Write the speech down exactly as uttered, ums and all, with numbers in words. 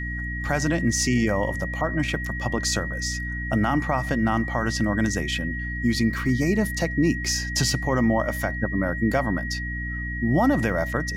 President and C E O of the Partnership for Public Service, a nonprofit, nonpartisan organization using creative techniques to support a more effective American government. One of their efforts